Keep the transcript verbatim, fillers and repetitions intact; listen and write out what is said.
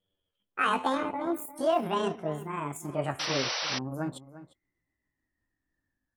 Ah, eu tenho uns de eventos, né, assim, que eu já fui, uns antigos.